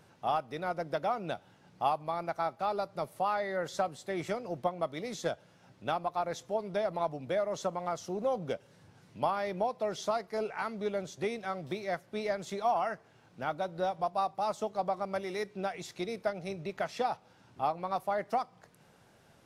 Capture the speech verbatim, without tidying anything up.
at dinadagdagan ang mga nakakalat na fire substation upang mabilis na makaresponde ang mga bumbero sa mga sunog. May motorcycle ambulance din ang B F P N C R na agad mapapasok ang mga maliliit na iskinitang hindi kasya ang mga fire truck.